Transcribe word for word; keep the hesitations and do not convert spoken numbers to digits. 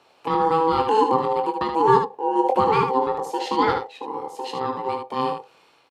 גם להגיד, נגיד באתי להתקרב, זאת אומרת, השיא שלה, שהוא השיא שלה באמת